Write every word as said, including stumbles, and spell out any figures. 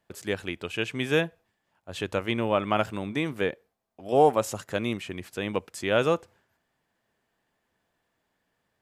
הצליח להתאושש מזה, אז שתבינו על מה אנחנו עומדים, ורוב השחקנים שנפצעים בפציעה הזאת,